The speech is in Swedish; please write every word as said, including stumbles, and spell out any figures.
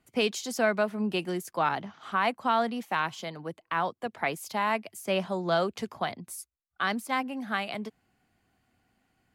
Paige DeSorbo from Giggly Squad. High quality fashion without the price tag. Say hello to Quince. I'm snagging high-end...